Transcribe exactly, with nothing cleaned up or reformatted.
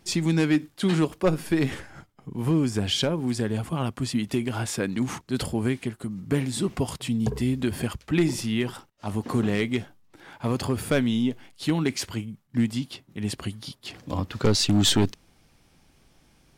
Si vous n'avez toujours pas fait vos achats, vous allez avoir la possibilité, grâce à nous, de trouver quelques belles opportunités de faire plaisir à vos collègues, à votre famille, qui ont l'esprit ludique et l'esprit geek. En tout cas, si vous souhaitez